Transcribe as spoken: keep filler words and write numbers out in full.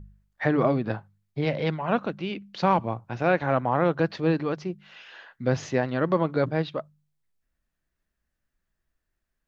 حلو قوي ده. هي هي المعركة دي صعبة، هسألك على معركة جت في بالي دلوقتي، بس يعني يا رب ما تجاوبهاش بقى.